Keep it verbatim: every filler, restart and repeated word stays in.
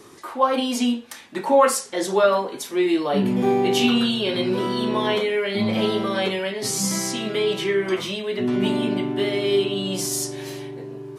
quite easy. The chords as well, it's really like a G and an E minor and an A minor and a C major, a G with a B in the bass.